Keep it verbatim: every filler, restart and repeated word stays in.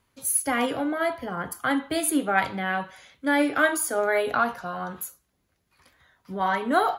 Stay on my plant. I'm busy right now. No, I'm sorry, I can't. Why not?